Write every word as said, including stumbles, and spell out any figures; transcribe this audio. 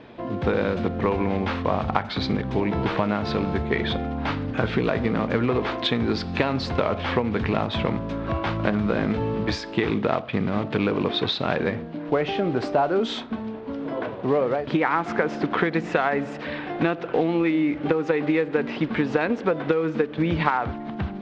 the, the problem of uh, access and equality to financial education. I feel like, you know, a lot of changes can start from the classroom and then be scaled up, you know, at the level of society. Question the status role, right? He asks us to criticize not only those ideas that he presents, but those that we have.